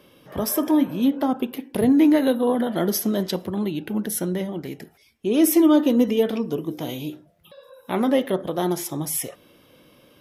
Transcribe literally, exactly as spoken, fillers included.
ప్రస్తుతం ఈ టాపిక్ ట్రెండింగ్గా కూడా నడుస్తుందని చెప్పడంలో ఎటువంటి సందేహం లేదు. ఏ సినిమాకి ఎన్ని థియేటర్లు దొరుకుతాయి అన్నదే ఇక్కడ ప్రధాన సమస్య.